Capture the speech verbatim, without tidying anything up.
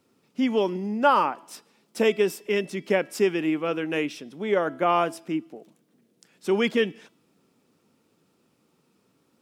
He will not take us into captivity of other nations. We are God's people. So we can